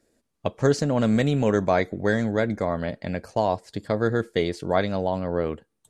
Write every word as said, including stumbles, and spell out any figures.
A person on a mini motorbike wearing red garment and a cloth to cover her face riding along a road